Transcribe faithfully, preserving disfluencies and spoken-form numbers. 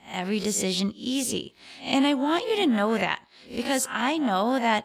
every decision easy. And I want you to know that, because I know that